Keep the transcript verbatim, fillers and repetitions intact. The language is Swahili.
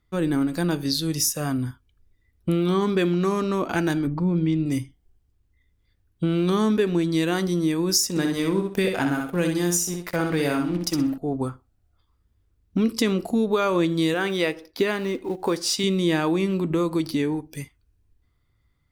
Linaonekana vizuri sana. Ng'ombe mnono ana miguu minne. Ng'ombe mwenye rangi nyeusi na nyeupe anakula nyasi kando ya mti mkubwa. Mti mkubwa wenye rangi ya kijani uko chini ya wingu dogo jeupe.